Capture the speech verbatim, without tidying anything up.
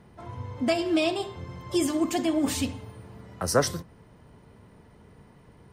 Da i meni izvučete uši. A zašto